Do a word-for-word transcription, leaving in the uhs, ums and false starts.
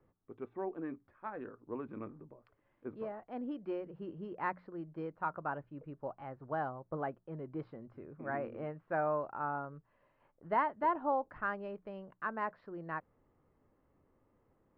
But to throw an entire religion under the bus is Yeah, bad. And he did. He he actually did talk about a few people as well, but like in addition to, mm-hmm. right? And so um, that that whole Kanye thing, I'm actually not